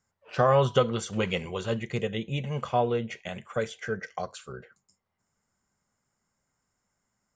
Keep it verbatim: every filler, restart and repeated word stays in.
Charles Douglas Wigan was educated at Eton College and Christ Church, Oxford.